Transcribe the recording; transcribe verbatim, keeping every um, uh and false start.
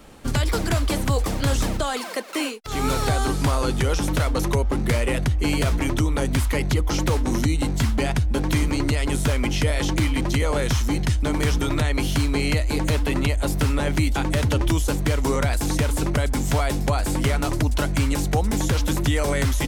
Только громкий звук нужен только ты. Темнота, друг молодежи, стробоскопы горят, и я приду на дискотеку, чтобы увидеть тебя. Да ты меня не замечаешь или делаешь вид, но между нами химия, и это не остановить. А эта туса в первый раз в сердце пробивает бас. Я на утро и не вспомню все, что сделаем сейчас.